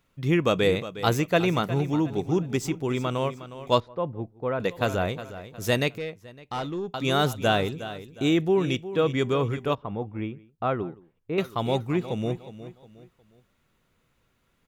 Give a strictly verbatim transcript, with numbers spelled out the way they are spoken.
বৃদ্ধিৰ বাবে আজিকালি মানুহবোৰো বহুত বেছি পৰিমাণৰ কষ্ট ভোগ কৰা দেখা যায়, যেনেকে আলু, পিঁয়াজ, দাইল এইবোৰ নিত্য ব্যৱহৃত সামগ্ৰী আৰু এই সামগ্ৰীসমূহ